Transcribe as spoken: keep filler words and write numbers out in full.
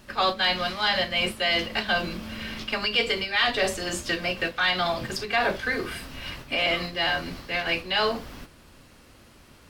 called nine one one and they said, um, can we get the new addresses to make the final, because we got a proof. And um, they're like, no,